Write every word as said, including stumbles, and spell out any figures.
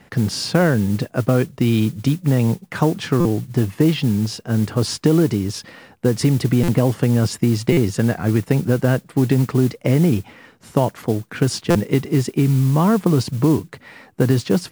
concerned about the deepening cultural divisions and hostilities that seem to be engulfing us these days. And I would think that that would include any thoughtful Christian. It is a marvelous book that is just